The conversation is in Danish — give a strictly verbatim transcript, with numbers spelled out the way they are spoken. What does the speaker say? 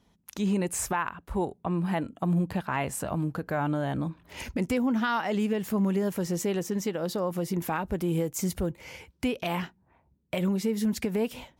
give hende et svar på, om, han, om hun kan rejse, om hun kan gøre noget andet. Men det, hun har alligevel formuleret for sig selv, og sådan set også over for sin far på det her tidspunkt, det er, at hun kan se, hvis hun skal væk